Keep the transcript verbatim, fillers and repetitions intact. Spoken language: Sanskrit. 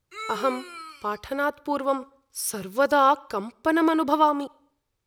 अहं पाठनात् पूर्वं सर्वदा कम्पनम् अनुभवामि।